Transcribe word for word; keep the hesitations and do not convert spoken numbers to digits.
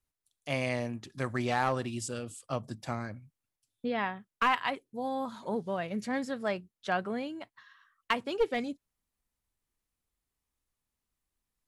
and the realities of of the time. Yeah. I, I well, oh boy, in terms of like juggling, I think if anything,